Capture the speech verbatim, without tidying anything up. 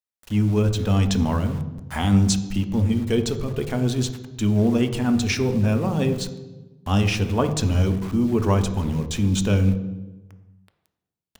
If you were to die tomorrow, and people who go to public houses do all they can to shorten their lives, I should like to know who would write upon your tombstone,